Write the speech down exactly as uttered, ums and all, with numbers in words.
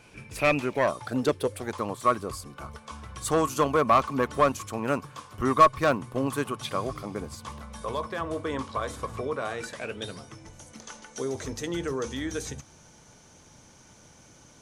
사람들과 근접 접촉했던 것으로 알려졌습니다. 서울주정부의 마크 맥고한 주총리는 불가피한 봉쇄 조치라고 강변했습니다. The lockdown will be in place for four days at a minimum. We will continue to review the situation.